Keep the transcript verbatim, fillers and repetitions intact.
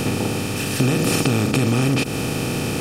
letzte Gemeinschaft